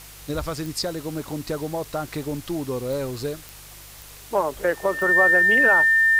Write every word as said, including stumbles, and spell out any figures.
nella fase iniziale come con Thiago Motta anche con Tudor, eh José? No, per quanto riguarda il Milan